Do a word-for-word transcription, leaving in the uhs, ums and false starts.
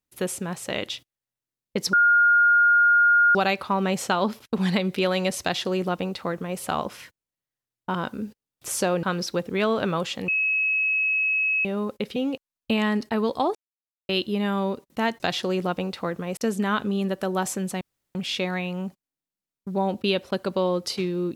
this message. It's what I call myself when I'm feeling especially loving toward myself. Um, so it comes with real emotion. If you, and I will also say, you know, that especially loving toward myself does not mean that the lessons I'm sharing won't be applicable to